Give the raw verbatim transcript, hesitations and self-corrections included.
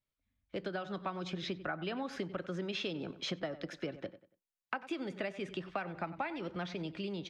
Это должно помочь решить проблему с импортозамещением, считают эксперты. Активность российских фармкомпаний в отношении клинических